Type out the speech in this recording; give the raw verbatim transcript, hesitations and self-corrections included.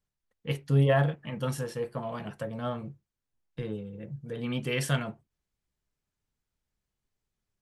estudiar, entonces es como, bueno, hasta que no eh, delimite eso, no.